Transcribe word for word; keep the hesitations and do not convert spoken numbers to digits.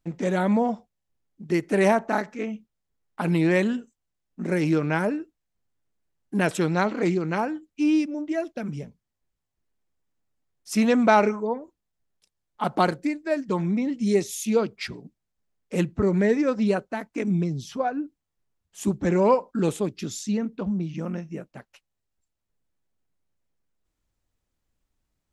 enteramos de tres ataques a nivel regional, nacional, regional y mundial también. Sin embargo, a partir del dos mil dieciocho, el promedio de ataque mensual superó los ochocientos millones de ataques.